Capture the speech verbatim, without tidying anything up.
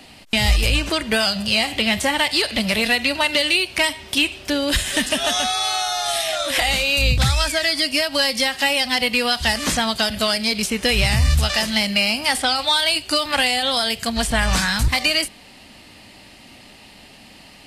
Ya, ya hibur dong ya dengan cara yuk dengerin Radio Mandalika gitu. Baik. Selamat sore juga buat Jaka yang ada di Wakan sama kawan-kawannya di situ ya. Wakan Lendeng. Assalamualaikum Rel. Waalaikumsalam. Hadirin